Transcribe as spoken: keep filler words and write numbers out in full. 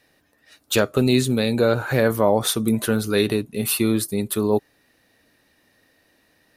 Japanese manga have also been translated and fused into local.